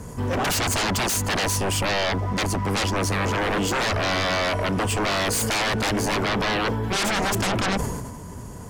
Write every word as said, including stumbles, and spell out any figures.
Nasza cały czas teraz już bardzo poważnie założona rodzinę, bycie na stałe, tak, zawodą.